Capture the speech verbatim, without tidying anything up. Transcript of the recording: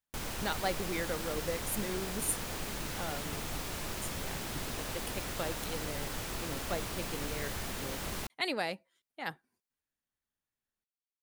not like weird aerobics moves. Um, so yeah, like the kick bike in there, you know, bike kick in the air. Anyway, yeah.